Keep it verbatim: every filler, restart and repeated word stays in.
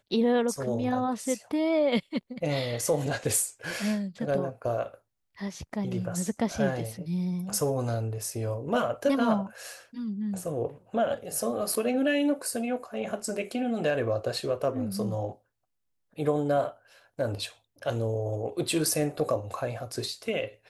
いろいろ組そうなんみ合わせですよ。て、ええ、そうなんです。うん、ちょだからなっとんか、確かいりに難ます。しいですはい。ね。そうなんですよ。まあ、ただ、でも、うんうん、そう、まあ、そ、それぐらいの薬を開発できるのであれば、私は多分、うんうん、その、いろんな、なんでしょう。あの、宇宙船とかも開発して、